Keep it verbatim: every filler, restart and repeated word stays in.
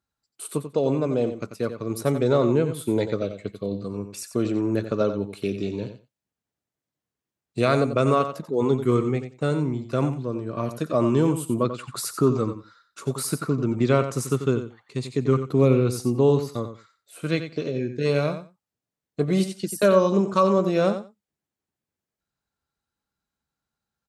Tutup da onunla mı empati yapalım? Sen beni anlıyor musun ne kadar kötü olduğumu, psikolojimin ne kadar bok yediğini? Yani ben artık onu görmekten midem bulanıyor. Artık anlıyor musun? Bak çok sıkıldım. Çok sıkıldım. Bir artı sıfır. Keşke dört duvar arasında olsam. Sürekli evde ya. Ya bir hiç kişisel alanım kalmadı ya.